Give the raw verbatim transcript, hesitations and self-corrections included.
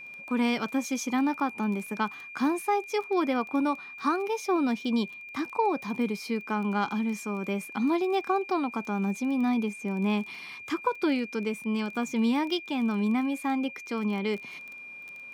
これ私知らなかったんですが、関西地方ではこの半夏生の日にタコを食べる習慣があるそうです。あまりね関東の方は馴染みないですよね。タコというとですね、私宮城県の南三陸町にある